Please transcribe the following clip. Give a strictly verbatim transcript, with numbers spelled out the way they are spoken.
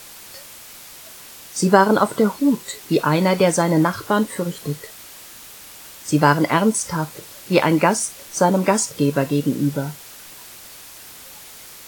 Sie waren auf der Hut, wie einer, der seine Nachbarn fürchtet. Sie waren ernsthaft, wie ein Gast seinem Gastgeber gegenüber.